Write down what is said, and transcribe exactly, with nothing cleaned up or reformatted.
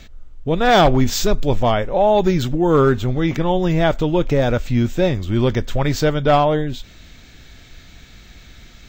Well, now we've simplified all these words, and we can only have to look at a few things. We look at twenty-seven dollars,